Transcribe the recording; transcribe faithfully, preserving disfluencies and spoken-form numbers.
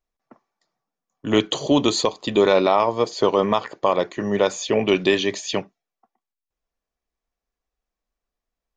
Le trou de sortie de la larve se remarque par l'accumulation de déjections.